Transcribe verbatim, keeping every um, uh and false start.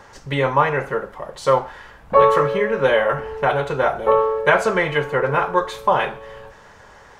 be a minor third apart. So like from here to there, that note to that note, that's a major third, and that works fine.